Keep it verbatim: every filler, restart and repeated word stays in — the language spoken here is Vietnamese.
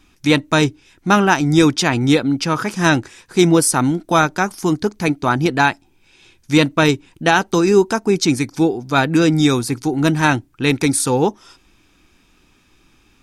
VNPay mang lại nhiều trải nghiệm cho khách hàng khi mua sắm qua các phương thức thanh toán hiện đại. VNPay đã tối ưu các quy trình dịch vụ và đưa nhiều dịch vụ ngân hàng lên kênh số,